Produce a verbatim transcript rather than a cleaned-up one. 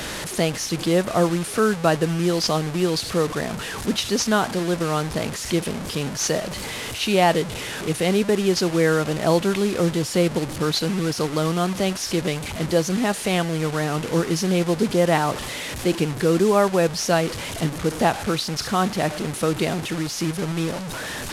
Thanks to Give are referred by the Meals on Wheels program, which does not deliver on Thanksgiving, King said. She added, if anybody is aware of an elderly or disabled person who is alone on Thanksgiving and doesn't have family around or isn't able to get out, they can go to our website and put that person's contact info down to receive a meal.